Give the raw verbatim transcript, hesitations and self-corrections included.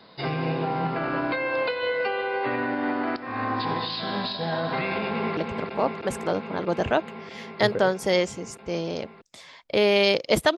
electropop mezclado con algo de rock. Entonces, okay. este eh, está